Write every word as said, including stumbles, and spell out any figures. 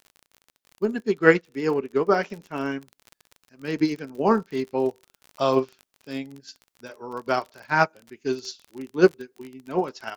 Wouldn't it be great to be able to go back in time and maybe even warn people of things that were about to happen? Because we lived it, we know what's happening.